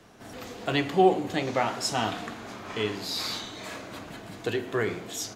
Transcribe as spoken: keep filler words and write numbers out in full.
An important thing about the salmon is that it breathes.